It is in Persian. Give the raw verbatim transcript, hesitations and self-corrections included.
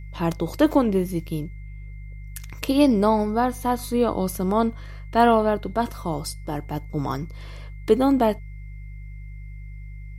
پرداخته کندزگین که یه نامور سر سوی آسمان برآورد و بد خواست بر بدگمان بدان بر